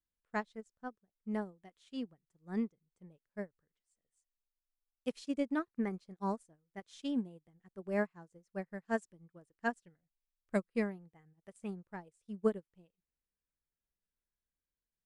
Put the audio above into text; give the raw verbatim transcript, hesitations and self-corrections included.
precious public know that she went to London to make her purchases. If she did not mention also that she made them at the warehouses where her husband was a customer, procuring them at the same price he would have paid.